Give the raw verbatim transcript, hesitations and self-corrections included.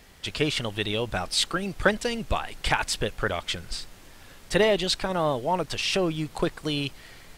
Educational video about screen printing by Catspit Productions. Today I just kind of wanted to show you quickly